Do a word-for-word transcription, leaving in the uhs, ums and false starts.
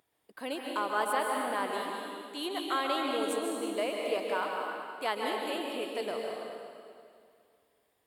खणीत आवाजात म्हणाली, तीन आणे मोजून दिलंय त्येका, त्यांनी ते घेतलं.